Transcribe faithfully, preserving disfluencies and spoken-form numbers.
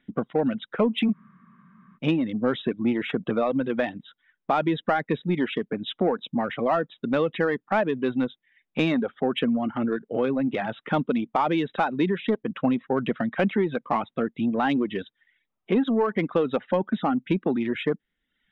performance coaching, and immersive leadership development events. Bobby has practiced leadership in sports, martial arts, the military, private business, and a Fortune one hundred oil and gas company. Bobby has taught leadership in twenty-four different countries across thirteen languages. His work includes a focus on people leadership,